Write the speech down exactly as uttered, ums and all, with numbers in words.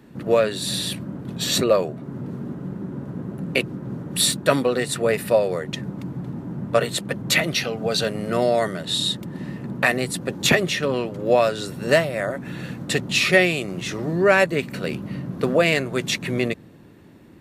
was slow. It stumbled its way forward, but its potential was enormous, and its potential was there to change radically the way in which communication